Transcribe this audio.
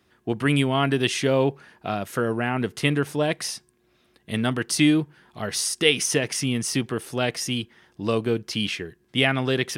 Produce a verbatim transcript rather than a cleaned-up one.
we'll bring you onto the show uh, for a round of Tinderflex. And number two, our Stay Sexy and Super Flexy logoed t-shirt. The analytics